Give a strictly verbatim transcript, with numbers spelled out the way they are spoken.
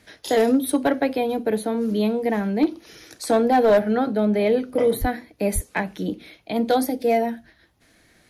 Se ven súper pequeños, pero son bien grandes. Son de adorno, donde él cruza es aquí. Entonces queda